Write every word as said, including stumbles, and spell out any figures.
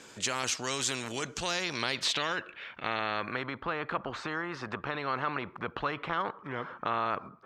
Josh Rosen would play, might start, uh, maybe play a couple series, depending on how many the play count. Yep. Uh,